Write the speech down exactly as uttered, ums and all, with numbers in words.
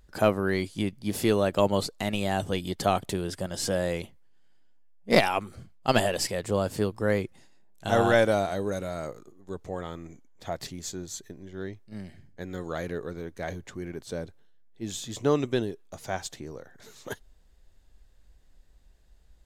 recovery, you you feel like almost any athlete you talk to is going to say, "Yeah, I'm I'm ahead of schedule. I feel great." Uh, I read uh, I read a report on Tatis's injury, mm. and the writer or the guy who tweeted it said he's he's known to have been a, a fast healer.